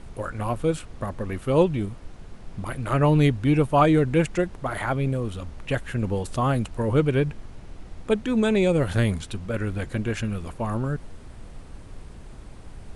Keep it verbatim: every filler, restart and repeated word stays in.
important office properly filled, you might not only beautify your district by having those objectionable signs prohibited, but do many other things to better the condition of the farmer.